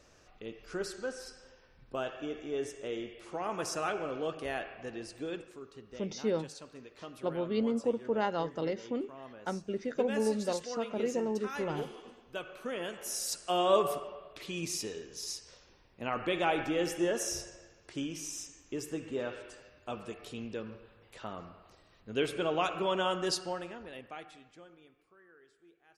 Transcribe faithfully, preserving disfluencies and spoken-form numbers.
at Christmas, but it is a promise that I want to look at that is good for today. Funció. La bobina incorporada al telèfon amplifica el volum del so que arriba a l'auricular. The Prince of Pieces. And our big idea is this: peace is the gift of the kingdom come. Now, there's been a lot going on this morning. I'm going to invite you to join me in